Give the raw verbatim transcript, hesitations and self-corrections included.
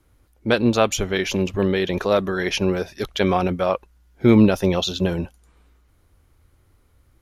Metton's observations were made in collaboration with Euctemon about whom nothing else is known.